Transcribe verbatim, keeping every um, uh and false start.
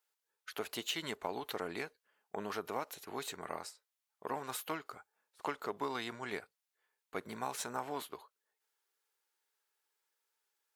что в течение полутора лет он уже двадцать восемь раз, ровно столько, сколько было ему лет, поднимался на воздух